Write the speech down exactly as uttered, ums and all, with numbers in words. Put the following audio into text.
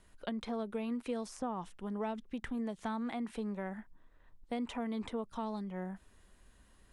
until a grain feels soft when rubbed between the thumb and finger. Then turn into a colander.